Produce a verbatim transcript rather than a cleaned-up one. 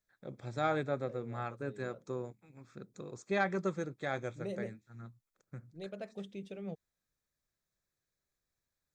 अब फंसा देता था तो सही बात है, मारते थे, सही अब बात है। तो फिर तो उसके आगे तो फिर क्या कर नहीं सकता है नहीं इंसान अब। नहीं, पता कुछ टीचरों में